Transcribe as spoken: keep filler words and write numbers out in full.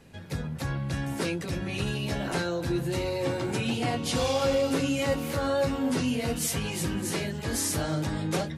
Think of me and I'll be there. We had joy, we had fun, we had seasons in the sun, but